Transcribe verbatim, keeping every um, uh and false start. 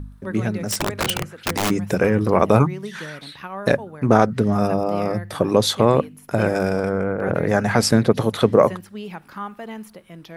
بيها الناس اللي بتشرح دي الدراية اللي بعدها. آه، بعد ما تخلصها آه، يعني حاسس ان انت تاخد خبرة اكتر